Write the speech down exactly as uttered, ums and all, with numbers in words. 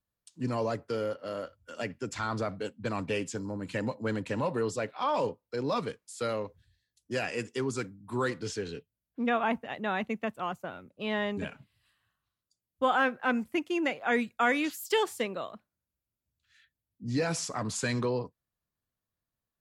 you know, like the uh, like the times I've been, been on dates and women came women came over, it was like, oh, they love it. So yeah, it, it was a great decision. No, I th- no, I think that's awesome. And yeah. well, I'm I'm thinking that are are you still single? Yes, I'm single.